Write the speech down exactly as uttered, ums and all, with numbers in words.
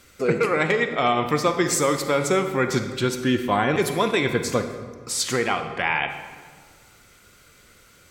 Like, right? Um, for something so expensive, for it to just be fine. It's one thing if it's like straight out bad.